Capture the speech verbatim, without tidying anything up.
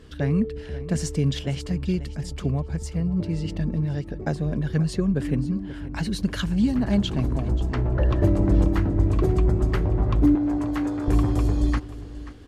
drängt, dass es denen schlechter geht als Tumorpatienten, die sich dann in der, Re- also in der Remission befinden. Also es ist eine gravierende Einschränkung.